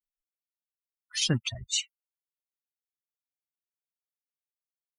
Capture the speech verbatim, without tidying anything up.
krzyczeć.